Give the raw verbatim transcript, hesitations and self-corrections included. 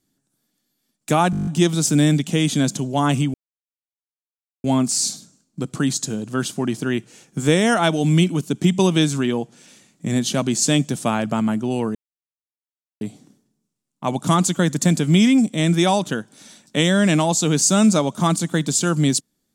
God gives us an indication as to why he wants the priesthood. Verse forty-three, there I will meet with the people of Israel, and it shall be sanctified by my glory. I will consecrate the tent of meeting and the altar. Aaron and also his sons I will consecrate to serve me as